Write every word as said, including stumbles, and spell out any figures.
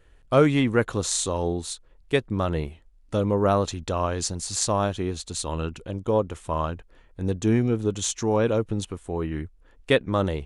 O ye reckless souls, get money, though morality dies and society is dishonoured and God defied, and the doom of the destroyed opens before you. Get money,